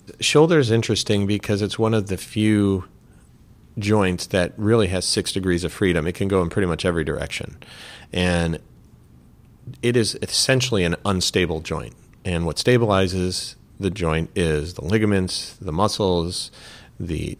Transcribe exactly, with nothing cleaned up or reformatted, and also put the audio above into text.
Shoulder is interesting because it's one of the few joints that really has six degrees of freedom. It can go in pretty much every direction. And it is essentially an unstable joint. And what stabilizes the joint is the ligaments, the muscles, the